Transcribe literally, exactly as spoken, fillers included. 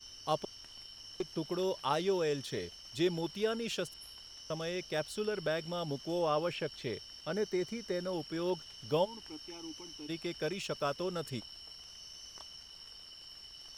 Upper એક ટુકડો આઈ O L છે જે મોતિયાની શસ્ત્રક્રિયા સમયે કેપ્સ્યુલર બેગમાં મૂકવો આવશ્યક છે અને તેથી તેનો ઉપયોગ ગૌણ પ્રત્યારોપણ તરીકે કરી શકાતો નથી.